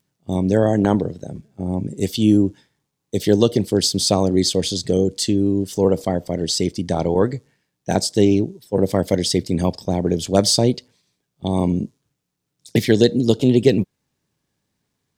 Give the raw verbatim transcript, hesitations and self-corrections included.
Um, there are a number of them. Um, if you if you're looking for some solid resources, go to florida firefighter safety dot org. That's the Florida Firefighter Safety and Health Collaborative's website. Um, if you're looking to get involved,